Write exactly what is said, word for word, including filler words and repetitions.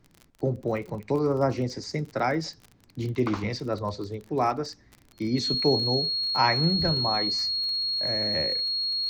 compõe com todas as agências centrais de inteligência das nossas vinculadas, e isso tornou ainda mais é,